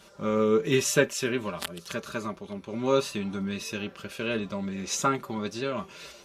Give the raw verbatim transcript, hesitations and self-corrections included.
Euh, et cette série, voilà, elle est très très importante pour moi. C'est une de mes séries préférées. Elle est dans mes cinq, on va dire.